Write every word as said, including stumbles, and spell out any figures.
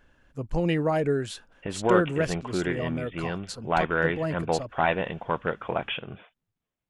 The Pony Riders His work is included in museums, libraries, and both private and corporate collections.